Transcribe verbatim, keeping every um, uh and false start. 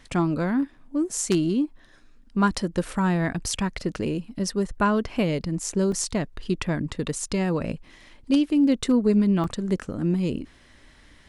Stronger? We'll see, muttered the friar abstractedly, as with bowed head and slow step he turned to the stairway, leaving the two women not a little amazed.